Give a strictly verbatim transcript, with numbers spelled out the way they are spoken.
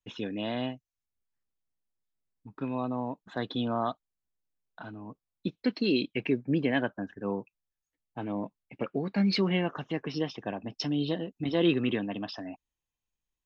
ですよね。僕もあの、最近は、あの、一時野球見てなかったんですけど、あの、やっぱり大谷翔平が活躍しだしてからめっちゃメジャー、メジャーリーグ見るようになりましたね。